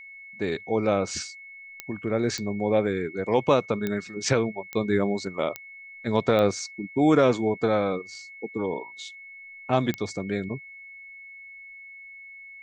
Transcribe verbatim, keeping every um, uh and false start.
de olas culturales, sino moda de, de ropa, también ha influenciado un montón, digamos, en la, en otras culturas u otras, otros ámbitos también, ¿no?